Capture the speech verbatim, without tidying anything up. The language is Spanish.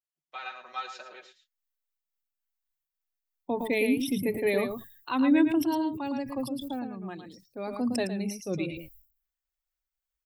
paranormal, ¿sabes? Ok, sí te creo. A mí me han pasado un par de cosas paranormales. Te voy a contar una historia.